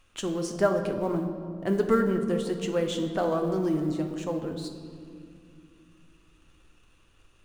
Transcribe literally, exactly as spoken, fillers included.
Jill was a delicate woman, and the burden of their situation fell on Lillian's young shoulders.